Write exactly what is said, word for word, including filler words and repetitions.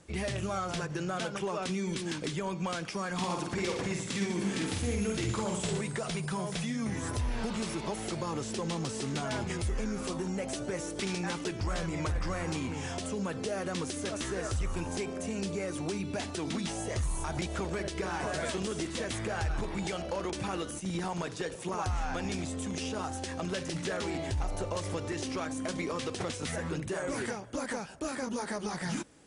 Headlines like the nine o'clock news. A young man trying hard to pay up his dues. The fame knew they come, so it got me confused. Who gives a fuck about a storm? I'm a tsunami. So aiming for the next best thing after Grammy. My granny told my dad I'm a success. You can take ten years way back to recess. I be correct guy, so know the test guy. Put me on autopilot, see how my jet fly. My name is Two Shots, I'm legendary. After us for diss tracks, every other person secondary. Blacka, blacka, blacka, blacka, blacka.